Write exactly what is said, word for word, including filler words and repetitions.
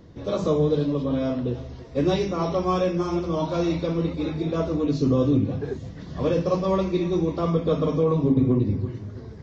എത്ര സഹോദരങ്ങൾ പറയാറുണ്ട്, എന്നാൽ ഈ താത്തമാരെന്നാ അങ്ങനെ നോക്കാതിരിക്കാൻ വേണ്ടി കിരിക്കില്ലാത്ത പോലും സുഡോ അതുമില്ല. അവരെത്രത്തോളം കിരിക്ക് കൂട്ടാൻ പറ്റും അത്രത്തോളം കൂട്ടിക്കൊണ്ടിരിക്കും.